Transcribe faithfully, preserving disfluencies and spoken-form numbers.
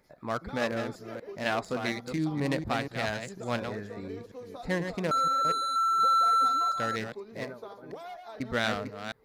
Mark Meadows, and I also do two-minute podcasts. One is the Tarantino started, and Brown.